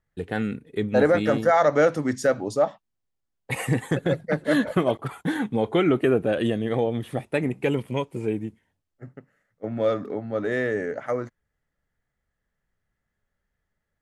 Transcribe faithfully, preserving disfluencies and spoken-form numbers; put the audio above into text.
اللي كان ابنه تقريبا كان في فيه. عربيات وبيتسابقوا صح؟ ما ك- ما كله كده تق- يعني هو مش محتاج نتكلم في نقطة زي دي. امال امال ايه، حاول.